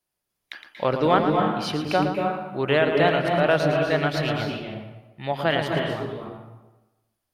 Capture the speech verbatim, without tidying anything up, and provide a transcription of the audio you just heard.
Orduan, isilka, gure artean euskaraz egiten hasi ginen, mojen ezkutuan.